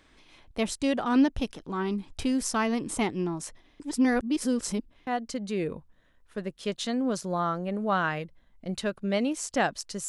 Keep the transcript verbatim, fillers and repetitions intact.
There stood on the picket line two silent sentinels. Had to do, for the kitchen was long and wide, and took many steps to